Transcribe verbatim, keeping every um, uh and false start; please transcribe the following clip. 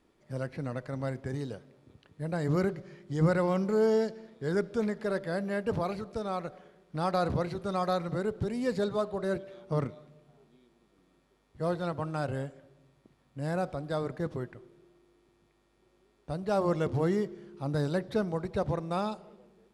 Election நடக்கிற மாதிரி தெரியல. ஏன்னா இவருக்கு இவரை ஒன்று எதிர்த்து நிற்கிற கேண்டிடேட்டு பரிசுத்த நாட நாடார் பரிசுத்த நாடார்னு பேர் பெரிய செல்வாக்குடைய அவர் யோசனை பண்ணார். நேராக தஞ்சாவூருக்கே போயிட்டோம். தஞ்சாவூரில் போய் அந்த எலெக்ஷன் முடித்த அப்புறம்தான்